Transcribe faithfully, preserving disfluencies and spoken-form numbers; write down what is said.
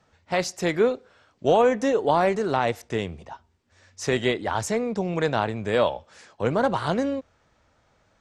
해시태그 월드 와일드 라이프 데이입니다. 세계 야생동물의 날인데요. 얼마나 많은